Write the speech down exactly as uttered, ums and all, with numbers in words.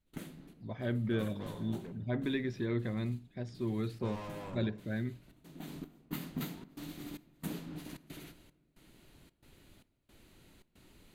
بحب بحب ليجاسي أوي كمان، حاسه يسطا اه مختلف، فاهم؟